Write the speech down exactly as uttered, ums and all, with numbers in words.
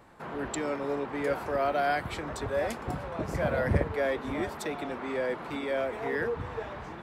We're doing a little Via Ferrata action today. We've got our head guide youth taking a V I P out here.